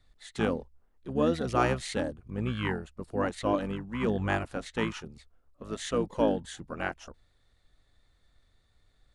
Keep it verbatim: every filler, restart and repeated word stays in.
Still, it was, as I have said, many years before I saw any real manifestations of the so-called supernatural.